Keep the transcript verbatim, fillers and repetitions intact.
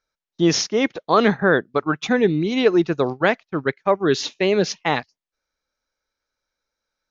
He escaped unhurt but returned immediately to the wreck to recover his famous hat.